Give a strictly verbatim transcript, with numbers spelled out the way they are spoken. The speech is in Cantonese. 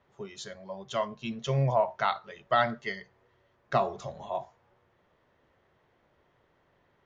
培成路撞見中學隔離班嘅舊同學。